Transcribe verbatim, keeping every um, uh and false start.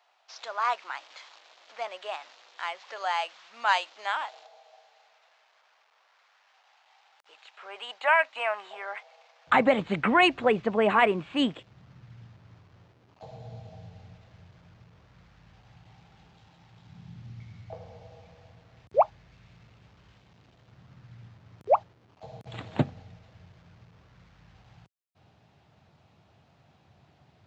stalagmite. Then again, I stalagmite not. It's pretty dark down here. I bet it's a great place to play hide and seek.